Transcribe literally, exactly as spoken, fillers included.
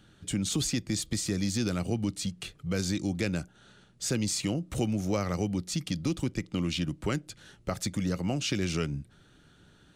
est une société spécialisée dans la robotique basée au Ghana. Sa mission, promouvoir la robotique et d'autres technologies de pointe, particulièrement chez les jeunes.